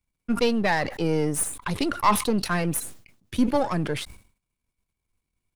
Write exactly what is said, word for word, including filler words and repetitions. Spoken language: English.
something that is, I think oftentimes people understand